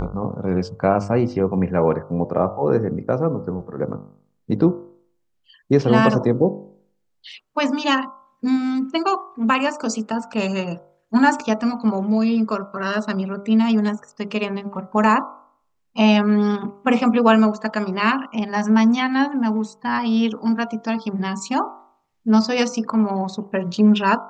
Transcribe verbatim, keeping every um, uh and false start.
¿no? Regreso a casa y sigo con mis labores. Como trabajo desde mi casa, no tengo problema. ¿Y tú? ¿Tienes algún Claro. pasatiempo? Pues mira, mm, tengo varias cositas que, unas que ya tengo como muy incorporadas a mi rutina y unas que estoy queriendo incorporar. Em, por ejemplo, igual me gusta caminar. En las mañanas me gusta ir un ratito al gimnasio. No soy así como super gym rat,